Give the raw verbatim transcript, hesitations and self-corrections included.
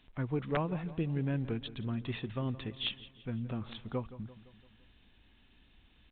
I would rather have been remembered to my disadvantage than thus forgotten.